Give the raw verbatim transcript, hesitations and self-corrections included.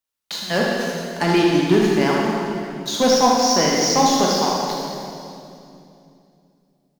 neuf, allée des Deux Fermes, soixante-seize cent soixante.